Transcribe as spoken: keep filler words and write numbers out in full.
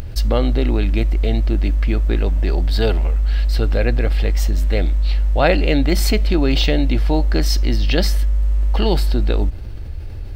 This bundle will get into the pupil of the observer, so the red reflects them, while in this situation the focus is just close to the observer.